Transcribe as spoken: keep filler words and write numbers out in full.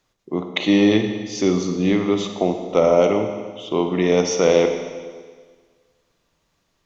O que seus livros contaram sobre essa época?